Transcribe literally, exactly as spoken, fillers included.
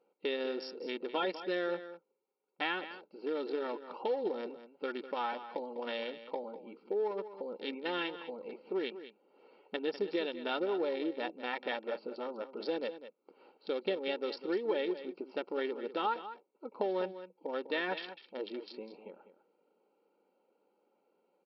is a device there at zero zero colon thirty-five colon one A colon E four colon eighty-nine colon A three. And this is yet another way that M A C addresses are represented. So again, we have those three ways. We can separate it with a dot, a colon, or a dash, as you've seen here.